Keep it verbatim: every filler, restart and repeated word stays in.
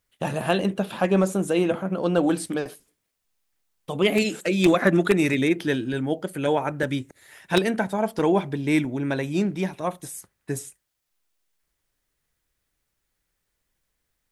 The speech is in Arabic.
يعني هل انت في حاجه مثلا زي لو احنا قلنا ويل سميث، طبيعي اي واحد ممكن يريليت لل- للموقف اللي هو عدى بيه. هل انت هتعرف تروح بالليل والملايين دي هتعرف تس... تس...